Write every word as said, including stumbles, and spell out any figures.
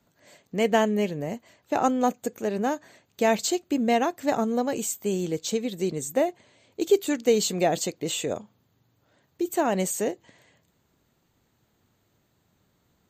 nedenlerine ve anlattıklarına gerçek bir merak ve anlama isteğiyle çevirdiğinizde iki tür değişim gerçekleşiyor. Bir tanesi